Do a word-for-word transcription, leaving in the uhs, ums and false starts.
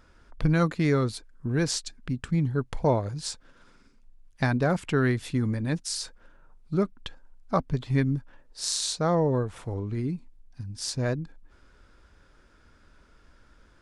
Pinocchio's wrist between her paws, and after a few minutes looked up at him sorrowfully and said,